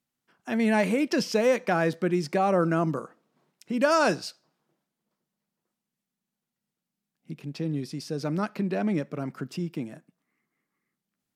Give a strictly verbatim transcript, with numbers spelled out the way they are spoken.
I mean, I hate to say it, guys, but he's got our number. He does. He continues. He says, I'm not condemning it, but I'm critiquing it.